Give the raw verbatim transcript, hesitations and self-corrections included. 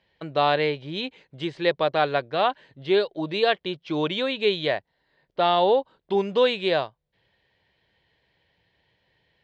दुकानदारै गी जिसलै पता लग्गा जे उ'दी हट्टी चोरी होई गेई ऐ तां ओह् तुंद होई गेआ।